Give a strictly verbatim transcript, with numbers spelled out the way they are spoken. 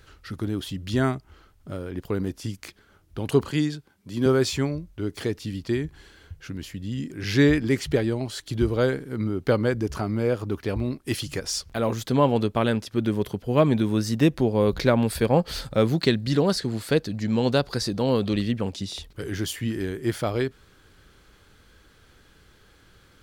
Je connais aussi bien euh, les problématiques d'entreprise, d'innovation, de créativité. Je me suis dit, j'ai l'expérience qui devrait me permettre d'être un maire de Clermont efficace. Alors justement, avant de parler un petit peu de votre programme et de vos idées pour euh, Clermont-Ferrand, euh, vous, quel bilan est-ce que vous faites du mandat précédent euh, d'Olivier Bianchi ? Je suis euh, effaré.